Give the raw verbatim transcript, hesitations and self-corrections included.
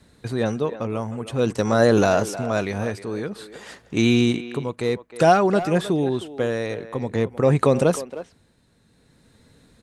Estudiando, hablamos mucho del tema de las modalidades de estudios y como que cada uno tiene sus pe- como que pros y contras.